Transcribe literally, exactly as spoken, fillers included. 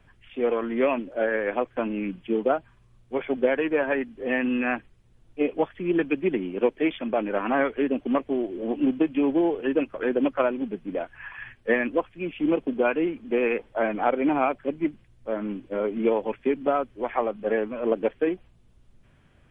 Sierra Leone halkan jooga wuxuu gaadhay ahayd waqtigii la bedelay rotation baan iraahnayo ciidanku markuu muddo joogo ciidanka ciidamo kale lagu bedelaa waqtigiisii markuu gaadhay de arrimaha kadib iyo horseedbaad waxaa la dareemay la gartay